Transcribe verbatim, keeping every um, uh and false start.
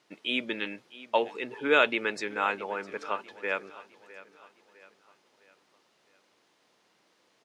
Ebenen auch in höherdimensionalen Räumen betrachtet werden.